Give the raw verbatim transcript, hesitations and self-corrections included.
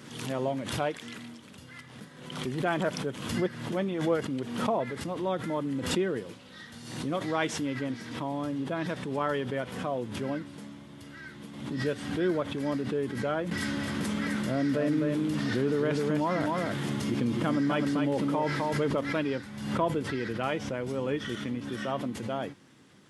how long it takes. Because you don't have to, with, when you're working with cob, it's not like modern material. You're not racing against time, you don't have to worry about cold joints. You just do what you want to do today, and then, and then do the rest, do the rest tomorrow. tomorrow. You can come and make come some, and make more, some cob. more cob. We've got plenty of cobbers here today, so we'll easily finish this oven today.